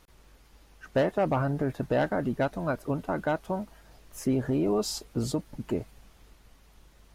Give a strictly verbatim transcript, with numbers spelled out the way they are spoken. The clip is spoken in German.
Später behandelte Berger die Gattung als Untergattung "Cereus subg.